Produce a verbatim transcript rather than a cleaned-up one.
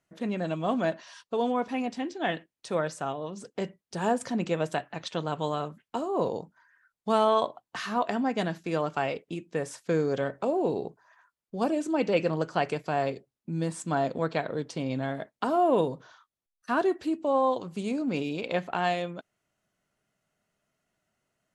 opinion in a moment, but when we're paying attention to ourselves, it does kind of give us that extra level of, oh, well, how am I going to feel if I eat this food? Or, oh, what is my day going to look like if I miss my workout routine? Or, oh, how do people view me if I'm